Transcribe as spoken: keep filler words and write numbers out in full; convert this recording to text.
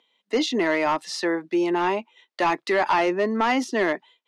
Visionary Officer of B N I, Doctor Ivan Meisner.